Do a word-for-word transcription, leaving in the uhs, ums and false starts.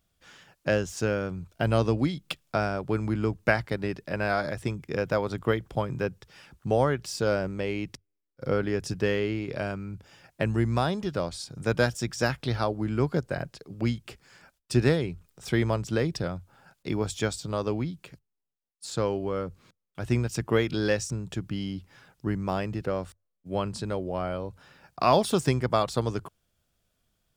as um, another week uh, when we look back at it. And I, I think uh, that was a great point that Moritz uh, made earlier today, um, and reminded us that that's exactly how we look at that week today. Three months later, it was just another week. So uh, I think that's a great lesson to be reminded of once in a while. I also think about some of the